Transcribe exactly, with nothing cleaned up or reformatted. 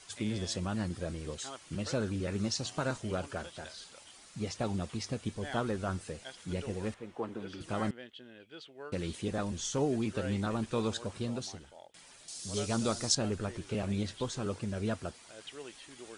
Fines de semana entre amigos, mesa de billar y mesas para jugar cartas. Y hasta una pista tipo table dance, ya que de vez en cuando invitaban que le hiciera un show y terminaban todos cogiéndosela. Llegando a casa le platiqué a mi esposa lo que me había platicado.